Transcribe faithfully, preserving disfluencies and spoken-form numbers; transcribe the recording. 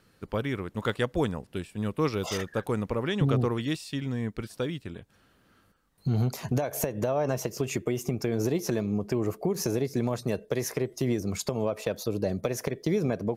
парировать. Ну, как я понял. То есть у него тоже это такое направление, у которого есть сильные представители. Угу. Да, кстати, давай на всякий случай поясним твоим зрителям, ты уже в курсе, зрители, может, нет, прескриптивизм, что мы вообще обсуждаем? Прескриптивизм — это